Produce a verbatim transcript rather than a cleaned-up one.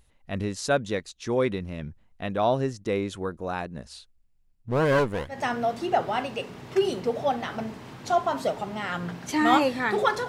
and his subjects joyed in him, and all his days were gladness. Moreover, ประจำเนาะที่แบบว่าเด็กๆผู้หญิงทุกคนน่ะมันชอบความสวยความงามเนาะทุกคนชอบ